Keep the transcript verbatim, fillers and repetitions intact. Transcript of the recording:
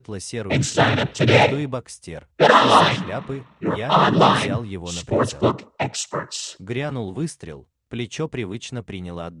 светло-серую что и Бокстер. Из-за шляпы я взял его на прицел. Грянул выстрел, плечо привычно приняло отдачу.